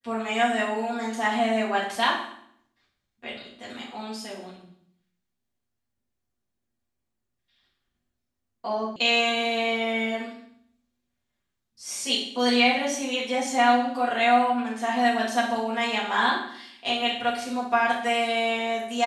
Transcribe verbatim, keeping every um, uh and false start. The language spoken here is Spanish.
por medio de un mensaje de WhatsApp. Permíteme un segundo. O eh, sí, podría recibir ya sea un correo, un mensaje de WhatsApp o una llamada en el próximo par de días